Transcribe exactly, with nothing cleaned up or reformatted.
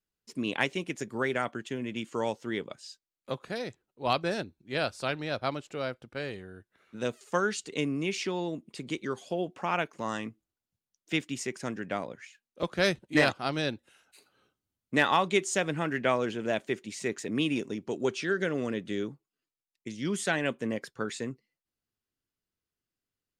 me. I think it's a great opportunity for all three of us. Okay. Well, I'm in. Yeah, sign me up. How much do I have to pay? Or the first initial to get your whole product line, five thousand six hundred dollars. Okay. Yeah, now, I'm in. Now, I'll get seven hundred dollars of that fifty-six immediately, but what you're going to want to do is you sign up the next person.